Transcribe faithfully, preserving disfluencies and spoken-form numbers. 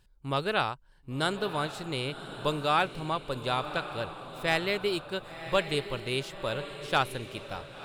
मगरा, नंद वंश ने बंगाल थमां पंजाब तक्कर फैले दे इक बड्डे प्रदेश पर शासन कीता।